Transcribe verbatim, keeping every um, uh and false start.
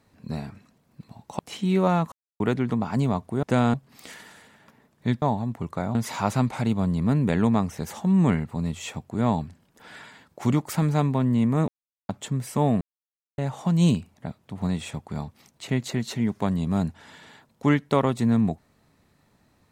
네, 뭐 티와 노래들도 많이 왔고요. 일단 일단 한번 볼까요? 사삼팔이 번님은 멜로망스의 선물 보내주셨고요. 구육삼삼 번님은 맞춤송의 허니라고 보내주셨고요. 칠칠칠육 번님은 꿀 떨어지는 목